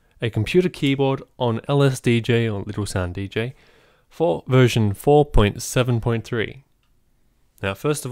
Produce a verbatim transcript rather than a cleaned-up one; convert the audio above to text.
a computer keyboard on L S D J or Little Sound D J for version four point seven point three. Now first of